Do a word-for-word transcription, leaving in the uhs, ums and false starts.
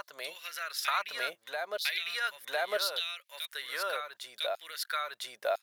में दो हज़ार सात में glamour idea glamour of the year जीता पुरस्कार जीता।